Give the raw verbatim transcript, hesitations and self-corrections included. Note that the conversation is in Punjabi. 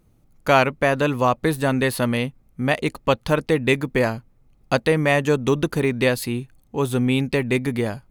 ਘਰ ਪੈਦਲ ਵਾਪਸ ਜਾਂਦੇ ਸਮੇਂ ਮੈਂ ਇੱਕ ਪੱਥਰ 'ਤੇ ਡਿੱਗ ਪਿਆ ਅਤੇ ਮੈਂ ਜੋ ਦੁੱਧ ਖ਼ਰੀਦਿਆ ਸੀ ਉਹ ਜ਼ਮੀਨ 'ਤੇ ਡਿੱਗ ਗਿਆ।